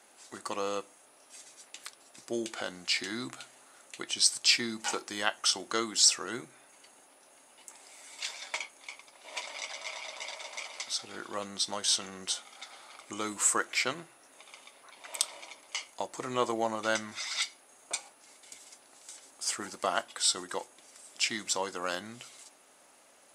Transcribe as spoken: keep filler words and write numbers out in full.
we've got a ball pen tube, which is the tube that the axle goes through, so that it runs nice and low friction. I'll put another one of them through the back, so we've got tubes either end.